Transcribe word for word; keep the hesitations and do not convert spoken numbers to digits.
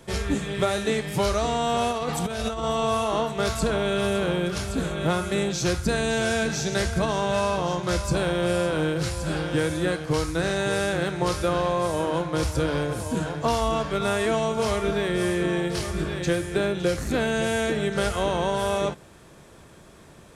ولی فرات به نامته همیشه تشنه کامته گریه کنه مدامته آب نیاوردی که دل خیمه آب